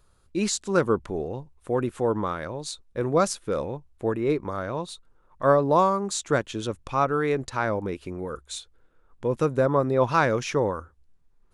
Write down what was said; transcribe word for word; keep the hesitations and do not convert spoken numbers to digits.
East Liverpool, forty-four miles, and Westville, forty-eight miles, are long stretches of pottery and tile-making works, both of them on the Ohio shore.